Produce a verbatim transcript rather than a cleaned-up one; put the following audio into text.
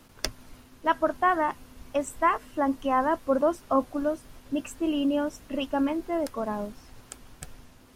La portada está flanqueada por dos óculos mixtilíneos ricamente decorados.